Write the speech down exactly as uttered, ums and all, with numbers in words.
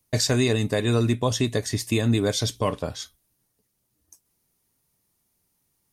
Per accedir a l'interior del dipòsit existien diverses portes.